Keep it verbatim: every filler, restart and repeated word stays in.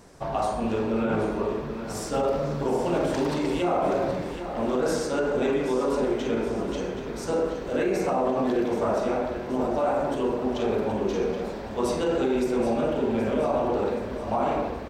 ascunde unele lucruri, să propunem soluții viabile. Îmi doresc să revigorăm serviciile publice, să reinstalăm meritocrația în ocuparea funcțiilor publice de conducere. Consider că este momentul unei noi abordări mai